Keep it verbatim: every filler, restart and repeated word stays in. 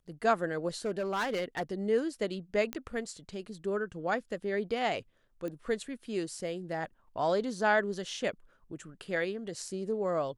The governor was so delighted at the news that he begged the prince to take his daughter to wife that very day, but the prince refused, saying that all he desired was a ship which would carry him to see the world.